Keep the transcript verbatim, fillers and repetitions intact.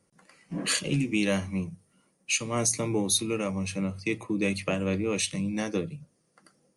خیلی بیرحمین. شما اصلا با اصول روانشناختی کودک پروری آشنایی ندارین.